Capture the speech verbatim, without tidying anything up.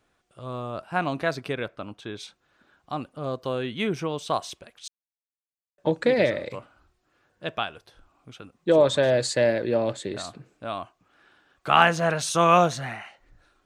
uh, hän on käsikirjoittanut siis an, uh, toi Usual Suspects. Okei. Okay. Epäilyt. Se joo, se, se, joo, siis. Joo, joo. Kaiser Soze.